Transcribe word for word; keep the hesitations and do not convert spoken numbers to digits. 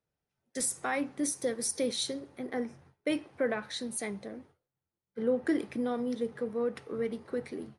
Despite this devastation and a big production center, the local economy recovered very quickly.